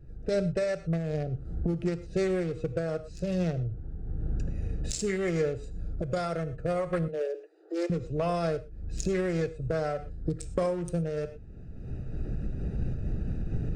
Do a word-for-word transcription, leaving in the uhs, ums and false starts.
then that man will get serious about sin, serious about uncovering it in his life, serious about exposing it